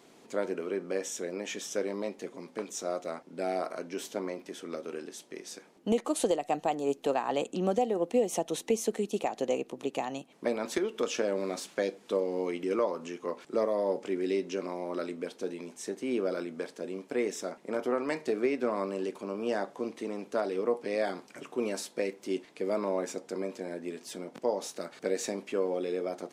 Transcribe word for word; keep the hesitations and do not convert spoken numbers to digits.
L'entrata dovrebbe essere necessariamente compensata da aggiustamenti sul lato delle spese. Nel corso della campagna elettorale il modello europeo è stato spesso criticato dai repubblicani. Beh, innanzitutto c'è un aspetto ideologico. Loro privilegiano la libertà di iniziativa, la libertà di impresa e naturalmente vedono nell'economia continentale europea alcuni aspetti che vanno esattamente nella direzione opposta, per esempio l'elevata